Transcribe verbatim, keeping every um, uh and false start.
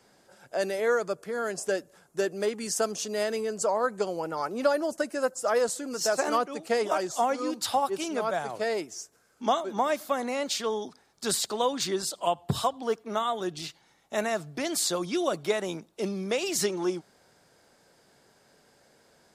an air of appearance that, that maybe some shenanigans are going on. You know, I don't think that's, I assume that that's Senator, not the case. What I assume are you talking it's not about? The case. My, but, my financial disclosures are public knowledge and have been so. You are getting amazingly